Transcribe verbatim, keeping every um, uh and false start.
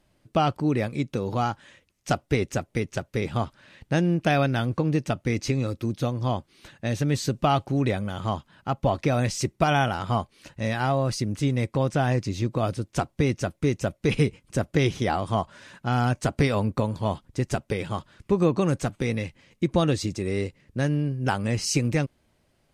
百姑娘一朵花，十八十八十八哈。咱台湾人讲这十八情有独钟哈，诶，什么十八姑娘啦哈，啊，跋筊十八啦啦哈，诶，啊，甚至呢，古早迄一首歌做十八十八十八十八条哈，啊，十八王公哈，这十八哈。不过讲到十八呢，一般都是一个咱人的成长。